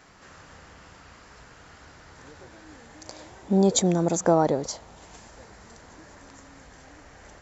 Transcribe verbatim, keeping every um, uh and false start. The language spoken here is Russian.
нечем нам разговаривать